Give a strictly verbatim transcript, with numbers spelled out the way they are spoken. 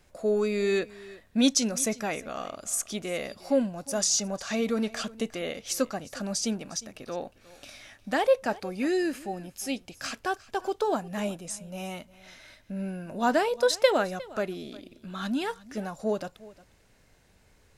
こういう未知の世界が好きで、本も雑誌も大量に買ってて密かに楽しんでましたけど、誰かと ユーフォー について語ったことはないですね。うん、話題としてはやっぱりマニアックな方だと